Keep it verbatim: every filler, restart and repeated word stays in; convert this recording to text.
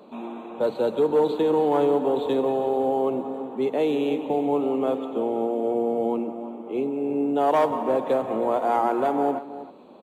فستبصر ويبصرون بأيكم المفتون إن ربك هو أعلم